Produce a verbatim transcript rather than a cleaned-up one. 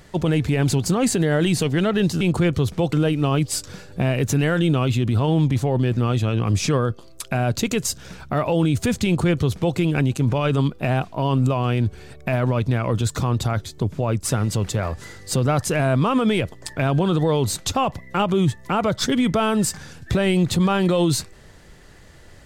Open eight p.m, so it's nice and early. So if you're not into the quid plus book late nights, uh, it's an early night. You'll be home before midnight, I, I'm sure. Uh, tickets are only fifteen quid plus booking, and you can buy them uh, online uh, right now, or just contact the White Sands Hotel. So that's uh, Mamma Mia, uh, one of the world's top Abu, ABBA tribute bands, playing to Mango's